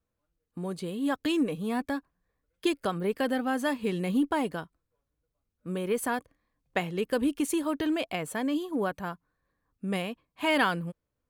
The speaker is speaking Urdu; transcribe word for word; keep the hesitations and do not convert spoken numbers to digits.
مجھے یقین نہیں آتا کہ کمرے کا دروازہ ہل نہیں پائے گا! میرے ساتھ پہلے کبھی کسی ہوٹل میں ایسا نہیں ہوا تھا۔ میں حیران ہوں!